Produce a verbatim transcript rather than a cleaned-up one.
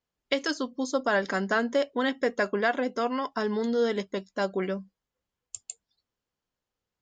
Esto supuso para el cantante un espectacular retorno al mundo del espectáculo.